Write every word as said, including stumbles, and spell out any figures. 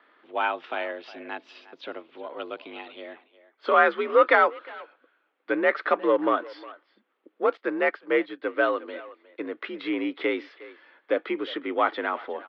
wildfires, and that's, that's sort of what we're looking at here. So as we look out the next couple of months, what's the next major development in the P G and E case that people should be watching out for?